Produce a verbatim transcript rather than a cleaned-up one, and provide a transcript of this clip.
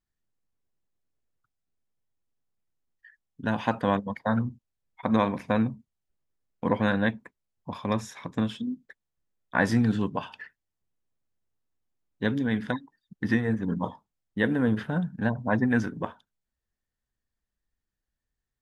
لا، حتى بعد ما طلعنا حتى بعد ما طلعنا ورحنا هناك وخلاص حطينا الشنط، عايزين ننزل البحر. يا ابني ما ينفعش. ازاي ننزل البحر؟ يا ابني ما ينفع، لا عايزين ننزل البحر.